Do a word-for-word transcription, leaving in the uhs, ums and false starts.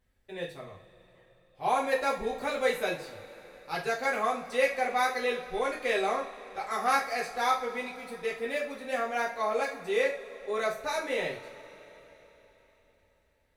ने छलहुँ। हम एतऽ भूखल बैसल छी आ जखन हम चेक करबाक लेल फोन कयलहुँ तऽ अहाँक स्टाफ बिन किछु देखने बुझने हमरा कहलक जे ओ रस्तामे अछि।